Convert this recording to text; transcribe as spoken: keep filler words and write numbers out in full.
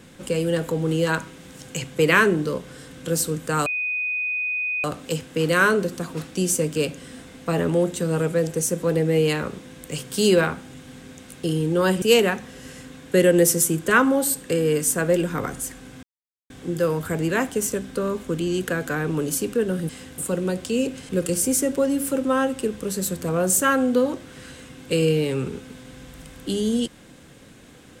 que hay una comunidad esperando resultados, esperando esta justicia que para muchos de repente se pone media esquiva y no es siquiera, pero necesitamos eh, saber los avances. Don Jardy Vázquez, ¿cierto?, jurídica acá en el municipio, nos informa que lo que sí se puede informar, que el proceso está avanzando eh, y